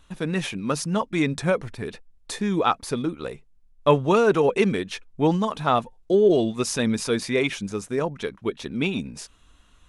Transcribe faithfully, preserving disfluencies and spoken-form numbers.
definition must not be interpreted too absolutely. A word or image will not have all the same associations as the object which it means.